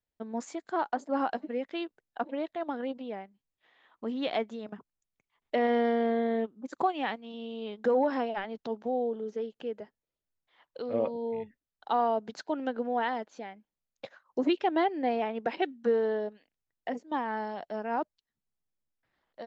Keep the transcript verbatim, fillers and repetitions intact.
الموسيقى أصلها أفريقي أفريقي مغربي يعني، وهي قديمة. أه بتكون يعني جوها يعني طبول وزي كده. اه، و... اوكي. اه بتكون مجموعات يعني. وفي كمان يعني بحب آه، أسمع راب.